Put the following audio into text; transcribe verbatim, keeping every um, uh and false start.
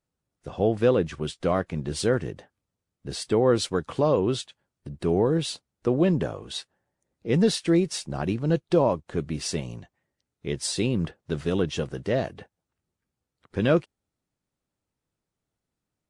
The whole village was dark and deserted. The stores were closed, the doors, the windows. In the streets not even a dog could be seen. It seemed the village of the dead. Pinocchio